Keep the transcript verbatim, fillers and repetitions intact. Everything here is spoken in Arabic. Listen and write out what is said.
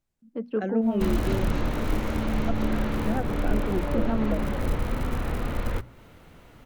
قال لهم اتركوهم إيه اذهبوا فأنتم الطلقاء.